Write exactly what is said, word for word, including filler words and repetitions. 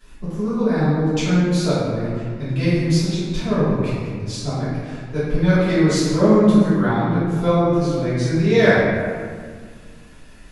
But the little animal turned suddenly and gave him such a terrible kick in the stomach that Pinocchio was thrown to the ground and fell with his legs in the air.